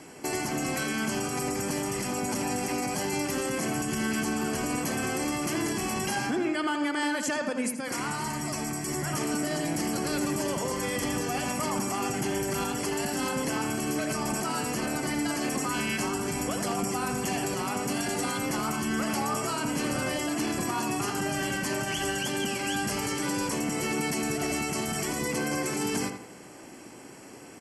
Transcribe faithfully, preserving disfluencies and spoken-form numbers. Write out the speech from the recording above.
C'è per disperato per non avere visto del favore quel compagno del canellata quel compagno della vita di comanda quel compagno della canellata quel compagno della vita di comanda